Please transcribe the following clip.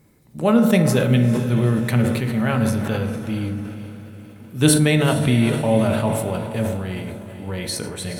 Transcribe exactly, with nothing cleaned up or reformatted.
One of the things that I mean that we were kind of kicking around is that the the this may not be all that helpful at every race that we're seeing.